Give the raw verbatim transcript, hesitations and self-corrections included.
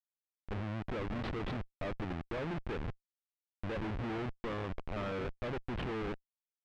our resources out to the wellness center that we hear from our unofficial